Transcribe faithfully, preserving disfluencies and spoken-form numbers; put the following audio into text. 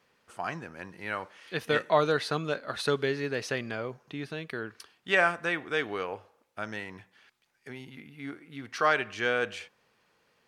find them. And, you know, if there it, are there some that are so busy they say no, do you think? Or yeah, they they will. I mean, I mean you you, you try to judge